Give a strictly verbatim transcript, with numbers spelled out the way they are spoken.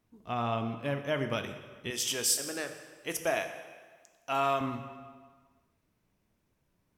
Um, everybody. It's just Eminem. It's bad. Um,